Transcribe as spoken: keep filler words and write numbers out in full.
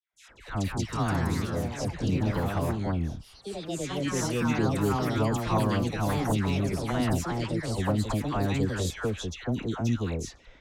Times of California, California. California near the land, a one point five acre strip is gently undulates